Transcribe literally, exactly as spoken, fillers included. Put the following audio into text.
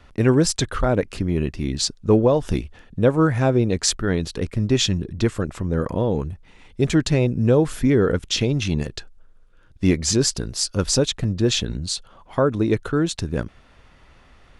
In aristocratic communities, the wealthy, never having experienced a condition different from their own, entertain no fear of changing it. The existence of such conditions hardly occurs to them.